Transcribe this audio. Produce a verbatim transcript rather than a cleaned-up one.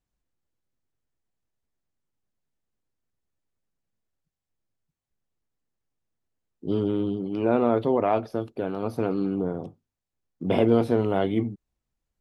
أمم، لا، أنا أعتبر عكسك. يعني مثلا بحب مثلا أجيب